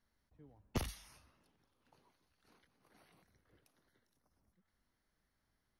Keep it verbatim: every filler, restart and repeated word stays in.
two one.